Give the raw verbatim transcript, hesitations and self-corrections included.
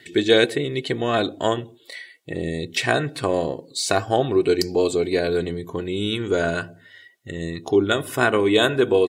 به جهت اینه که ما الان چند تا سهام رو داریم بازارگردانی میکنیم و کلا فرایند